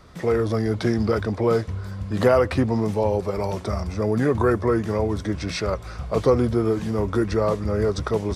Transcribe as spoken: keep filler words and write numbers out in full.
Players on your team that can play, you got to keep them involved at all times. You know, when you're a great player, you can always get your shot. I thought he did a you know good job. You know, he has a couple of